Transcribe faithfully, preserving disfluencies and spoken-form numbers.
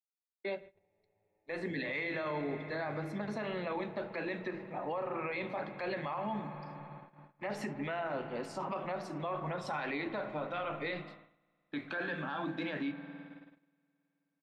لازم العيلة وبتاع، بس مثلا لو انت اتكلمت في حوار ينفع تتكلم معاهم، نفس الدماغ، صاحبك نفس دماغك ونفس عقليتك، فهتعرف ايه تتكلم معاه والدنيا دي.